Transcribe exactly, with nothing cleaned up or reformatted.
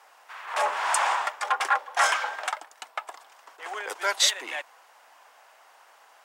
At that speed,